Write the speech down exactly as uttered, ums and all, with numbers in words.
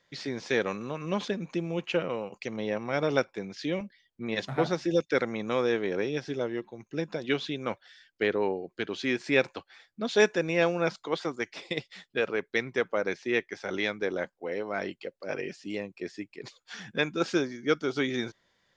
Y sincero, no no sentí mucho que me llamara la atención. Mi esposa Ajá. sí la terminó de ver, ella sí la vio completa, yo sí no, pero pero sí es cierto. No sé, tenía unas cosas de que de repente aparecía que salían de la cueva y que aparecían que sí, que no. Entonces, yo te soy sin